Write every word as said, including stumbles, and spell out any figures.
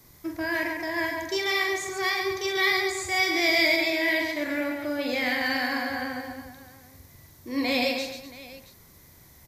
Pártát kilencvenkilenc szedélyes rokolyát, még